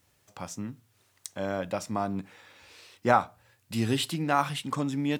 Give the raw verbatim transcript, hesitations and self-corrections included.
passen, äh, dass man ja die richtigen Nachrichten konsumiert,